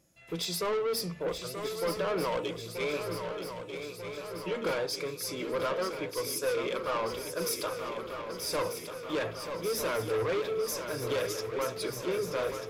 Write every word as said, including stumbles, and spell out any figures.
which is always important for downloading the game. You guys can see what other people say about it and stuff. So, yeah, these are the ratings, and yes, once you think that